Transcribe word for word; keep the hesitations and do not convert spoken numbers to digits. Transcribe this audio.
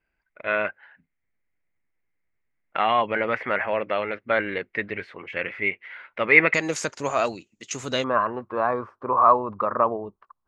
اه. اه انا بسمع الحوار ده، والناس بقى اللي بتدرس ومش عارف ايه. طب ايه مكان نفسك تروحه قوي، بتشوفه دايما على النت عايز تروحه قوي وتجربه